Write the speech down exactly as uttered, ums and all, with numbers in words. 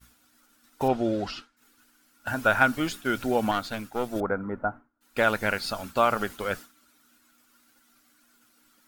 kovuus. Hän, tai hän pystyy tuomaan sen kovuuden, mitä Kälkärissä on tarvittu. Et